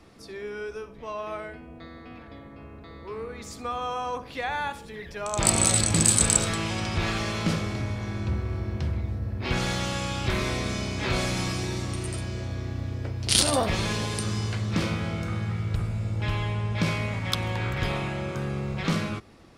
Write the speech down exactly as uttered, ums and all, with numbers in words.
To the bar where we smoke after dark.